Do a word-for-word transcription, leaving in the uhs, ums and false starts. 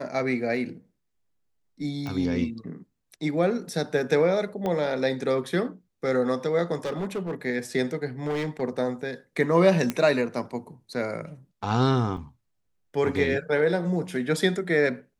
Abigail. Abigail. Y igual, o sea, te, te voy a dar como la, la introducción, pero no te voy a contar mucho porque siento que es muy importante que no veas el tráiler tampoco, o sea, Ah, ok. porque revelan mucho y yo siento que